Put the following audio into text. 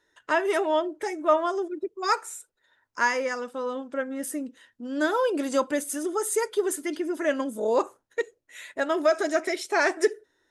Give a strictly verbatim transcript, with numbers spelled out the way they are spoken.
A minha mão tá igual uma luva de boxe. Aí ela falou pra mim assim: Não, Ingrid, eu preciso você aqui, você tem que vir. Eu falei: Não vou, eu não vou, eu tô de atestado.